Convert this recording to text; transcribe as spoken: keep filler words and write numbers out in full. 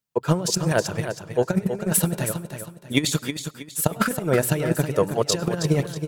緩和しながら食べ、おかげで目が覚めたよ。夕食、さんふだいの野菜あんかけともち油揚げ焼き。